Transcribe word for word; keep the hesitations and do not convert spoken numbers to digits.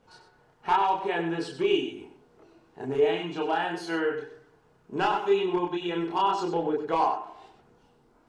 How can this be? And the angel answered, Nothing will be impossible with God.